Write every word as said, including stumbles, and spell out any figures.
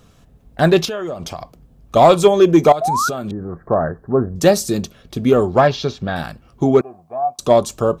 And the cherry on top, God's only begotten Son, Jesus Christ, was destined to be a righteous man who would advance God's purpose